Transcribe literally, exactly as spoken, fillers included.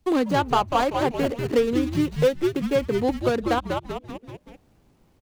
म्हज्या बापाय खातीर ट्रेनीची एक तिकेट बूक करता